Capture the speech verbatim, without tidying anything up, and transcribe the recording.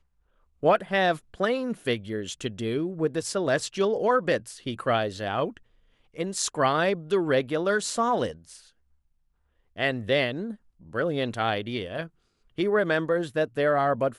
"What have plane figures to do with the celestial orbits?" he cries out. "Inscribe the regular solids." And then, brilliant idea, he remembers that there are but